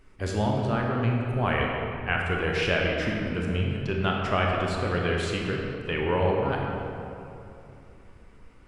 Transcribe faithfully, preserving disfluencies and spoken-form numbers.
As long as I remained quiet, after their shabby treatment of me, and did not try to discover their secret, they were all right.